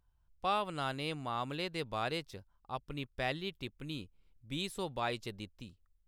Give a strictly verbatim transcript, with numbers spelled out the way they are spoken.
भावना ने मामले दे बारे च अपनी पैह्‌ली टिप्पणी बीह् सौ बाई च दित्ती।